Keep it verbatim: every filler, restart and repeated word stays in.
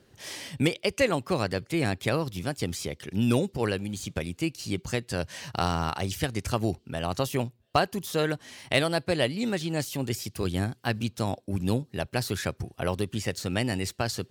Mais est-elle encore adaptée à un Cahors du vingtième siècle? Non, pour la municipalité qui est prête à, à y faire des travaux. Mais alors attention, pas toute seule. Elle en appelle à l'imagination des citoyens, habitants ou non, la place Chapeau. Alors depuis cette semaine, un espace